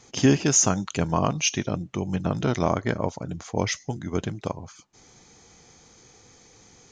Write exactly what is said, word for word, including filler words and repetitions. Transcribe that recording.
Kirche Sankt German steht an dominanter Lage auf einem Vorsprung über dem Dorf.